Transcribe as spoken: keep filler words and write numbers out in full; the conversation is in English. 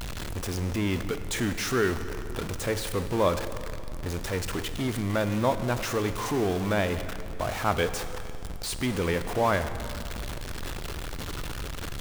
It is indeed but too true that the taste for blood is a taste which even men not naturally cruel may, by habit, speedily acquire.